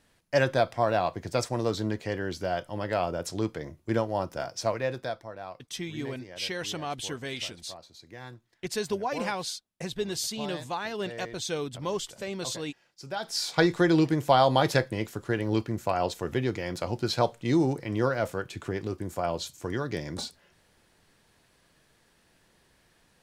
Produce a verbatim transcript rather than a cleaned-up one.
edit that part out, because that's one of those indicators that, oh my God, that's looping. We don't want that. So I would edit that part out to you and edit, share some observations. Process again. It says the White House has been the scene of violent episodes, most famously. Okay. So that's how you create a looping file, my technique for creating looping files for video games. I hope this helped you in your effort to create looping files for your games.